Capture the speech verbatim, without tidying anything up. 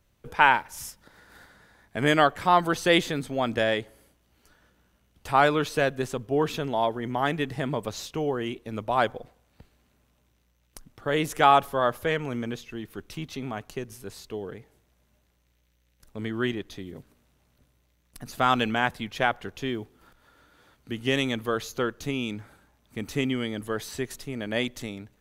to pass. And in our conversations one day, Tyler said this abortion law reminded him of a story in the Bible. Praise God for our family ministry for teaching my kids this story. Let me read it to you. It's found in Matthew chapter two, beginning in verse thirteen, continuing in verse sixteen and eighteen.